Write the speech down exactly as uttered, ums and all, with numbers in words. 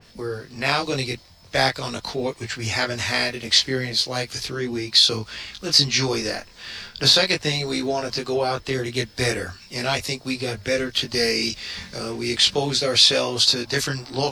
We're now going to get back on the court, which we haven't had an experience like for three weeks, so let's enjoy that. The second thing, we wanted to go out there to get better, and I think we got better today. Uh, we exposed ourselves to different local